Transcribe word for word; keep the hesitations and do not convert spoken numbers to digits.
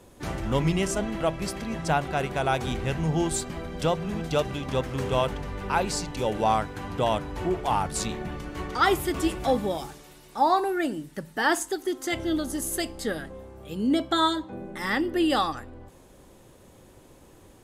Nomination र विस्तृत जानकारीका लागि हेर्नुहोस् W W W dot ICT award dot ORG. ICT Award, honoring the best of the technology sector in Nepal and beyond.